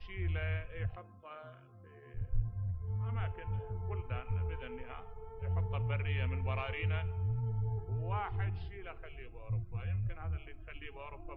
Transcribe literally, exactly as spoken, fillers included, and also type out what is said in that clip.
شيله يحطه في اماكن بلدان بذنها، يحطه ببريه من برارينه، وواحد شيله خليه باوروبا. يمكن هذا اللي تخليه باوروبا